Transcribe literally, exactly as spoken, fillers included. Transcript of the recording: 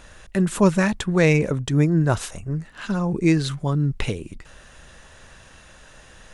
And for that way of doing nothing, how is one paid?